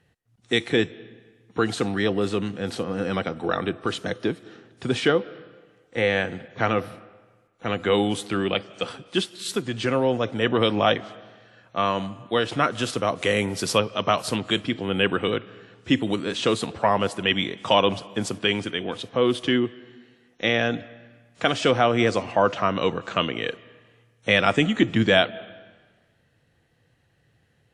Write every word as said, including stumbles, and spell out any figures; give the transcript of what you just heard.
It could bring some realism and some, and like a grounded perspective to the show, and kind of, kind of goes through like the, just, just like the general like neighborhood life, um, where it's not just about gangs. It's like about some good people in the neighborhood, people with, that show some promise, that maybe caught them in some things that they weren't supposed to, and kind of show how he has a hard time overcoming it. And I think you could do that